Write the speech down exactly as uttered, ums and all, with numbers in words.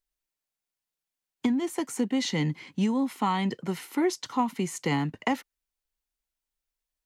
In this exhibition, you will find the first coffee stamp ever